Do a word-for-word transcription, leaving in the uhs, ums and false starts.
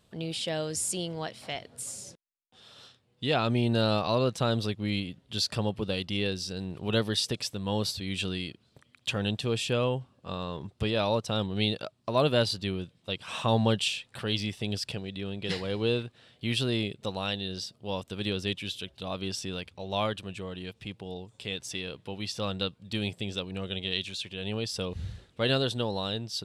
new shows, seeing what fits? Yeah, I mean, uh, a lot of the times, like, we just come up with ideas, and whatever sticks the most, we usually turn into a show. Um, but yeah, all the time. I mean, a lot of it has to do with, like, how much crazy things can we do and get away with. Usually the line is, well, if the video is age restricted, obviously, like, a large majority of people can't see it, but we still end up doing things that we know are going to get age restricted anyway. So right now there's no lines. So